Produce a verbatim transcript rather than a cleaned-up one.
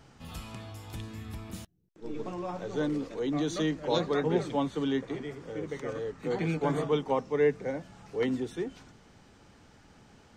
As an O N G C corporate responsibility, responsible corporate O N G C.